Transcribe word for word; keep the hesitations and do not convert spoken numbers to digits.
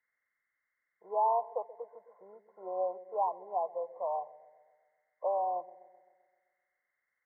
Il y a cette petite fille qui est, qui est amie avec euh, euh,